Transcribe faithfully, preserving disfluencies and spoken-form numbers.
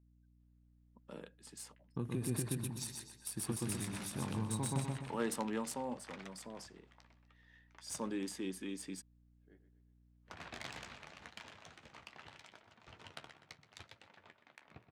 Ouais, c'est ça. Ok, qu'est-ce que tu dis? C'est quoi? C'est ambiançant? Ouais, c'est ambiançant, c'est ambiançant, c'est... Ce sont des... c'est... c'est... c'est...